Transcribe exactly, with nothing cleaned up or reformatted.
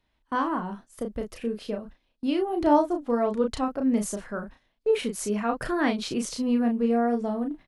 "Ah," said Petruchio, "you and all the world would talk amiss of her. You should see how kind she is to me when we are alone.